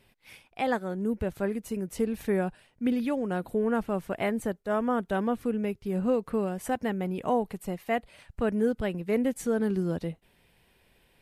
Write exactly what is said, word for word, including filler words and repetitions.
Allerede nu bør Folketinget tilføre millioner af kroner for at få ansat dommer, dommerfuldmægtige og H K'er, sådan at man i år kan tage fat på at nedbringe ventetiderne, lyder det.